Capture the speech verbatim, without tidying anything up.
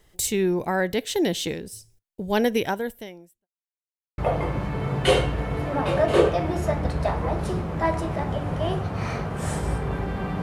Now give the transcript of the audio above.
to our addiction issues. One of the other things. Semoga kita bisa tercapai cita-cita Keke